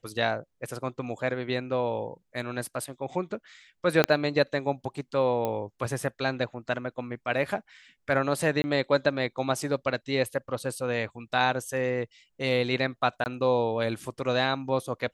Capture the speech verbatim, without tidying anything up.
pues ya estás con tu mujer viviendo en un espacio en conjunto, pues yo también ya tengo un poquito, pues ese plan de juntarme con mi pareja, pero no sé, dime, cuéntame cómo ha sido para ti este proceso de juntarse, el ir empatando el futuro de ambos o qué